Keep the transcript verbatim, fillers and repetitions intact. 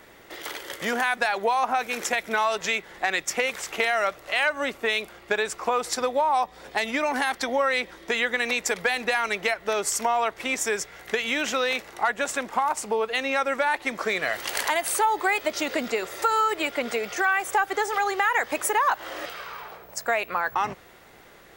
You have that wall hugging technology, and it takes care of everything that is close to the wall, and you don't have to worry that you're going to need to bend down and get those smaller pieces that usually are just impossible with any other vacuum cleaner. And it's so great that you can do food, you can do dry stuff. It doesn't really matter. It picks it up. It's great, Mark. On